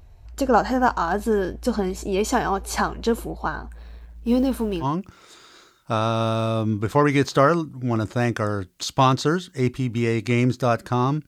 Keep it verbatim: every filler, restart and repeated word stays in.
这个老太太的儿子就很也想要抢这幅画，因为那幅名。Um, before we get started, I want to thank our sponsors, A P B A games dot com